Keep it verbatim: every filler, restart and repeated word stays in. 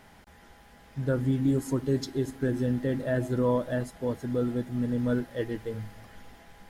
The video footage is presented as raw as possible with minimal editing.